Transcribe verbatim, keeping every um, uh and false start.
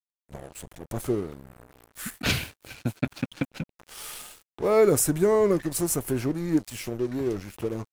Non, ça prend pas feu. Ouais, là, c'est bien, là, comme ça, ça fait joli, les petits chandeliers, euh, juste là.